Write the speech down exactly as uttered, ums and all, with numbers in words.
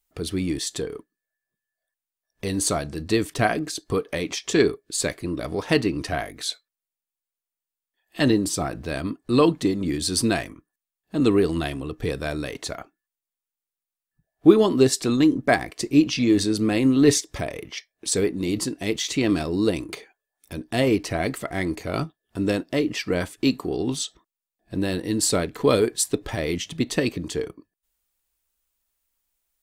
as we used to. Inside the div tags, put H two, second level heading tags. And inside them, logged in user's name, and the real name will appear there later. We want this to link back to each user's main list page, so it needs an H T M L link, an A tag for anchor, and then href equals, and then inside quotes the page to be taken to.